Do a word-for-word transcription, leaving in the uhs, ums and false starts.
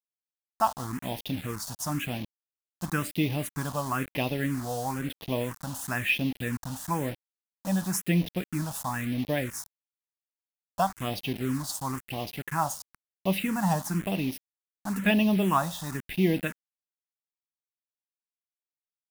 That room often hosted sunshine. The dusty, hospitable light gathering wall and cloth and flesh and plinth and floor in a distinct but unifying embrace. That plastered room was full of plaster casts of human heads and bodies, and depending on the light, it appeared that